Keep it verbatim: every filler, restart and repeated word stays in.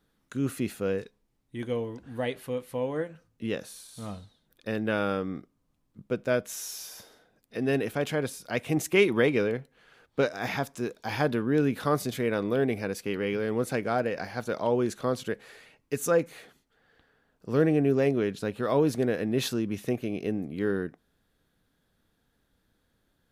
goofy foot. You go right foot forward? Yes. Oh. And, um, but that's, and then if I try to, I can skate regular, but I have to, I had to really concentrate on learning how to skate regular. And once I got it, I have to always concentrate. It's like learning a new language. Like you're always going to initially be thinking in your